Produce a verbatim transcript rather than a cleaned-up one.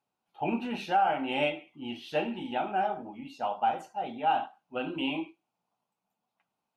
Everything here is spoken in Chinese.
同治十二年，以审理杨乃武与小白菜一案闻名。